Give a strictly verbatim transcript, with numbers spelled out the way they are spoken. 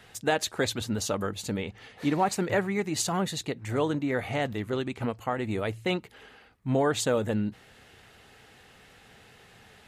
That's Christmas in the suburbs to me. You watch them every year. These songs just get drilled into your head. They really become a part of you. I think more so than